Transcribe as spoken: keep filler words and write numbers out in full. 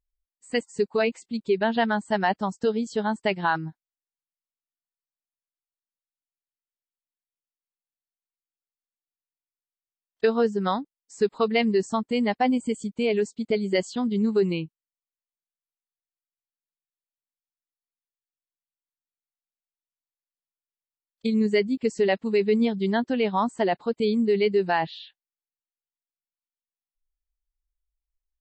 C'est ce qu'a expliqué Benjamin Samat en story sur Instagram. Heureusement, ce problème de santé n'a pas nécessité l'hospitalisation du nouveau-né. Il nous a dit que cela pouvait venir d'une intolérance à la protéine de lait de vache.